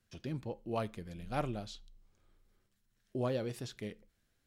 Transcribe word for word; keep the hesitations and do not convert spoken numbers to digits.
mucho tiempo, o hay que delegarlas, o hay a veces que